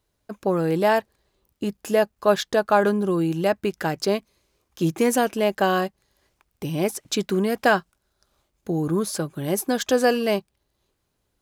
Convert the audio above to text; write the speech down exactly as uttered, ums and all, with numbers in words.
पळयल्यार इतले कश्ट काडून रोयिल्ल्या पिकाचें कितें जातलें काय तेंच चिंतून येता. पोरूं सगळेंच नश्ट जाल्लें.